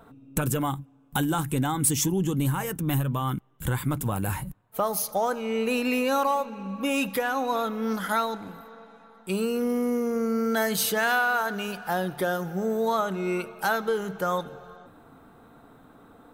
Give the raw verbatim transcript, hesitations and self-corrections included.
तर्जमा, अल्लाह के नाम से शुरू जो निहायत मेहरबान रहमत वाला है। फस्सल्लि लिरब्बिका वन्हर इन्न शानिअका हुवल अबतर।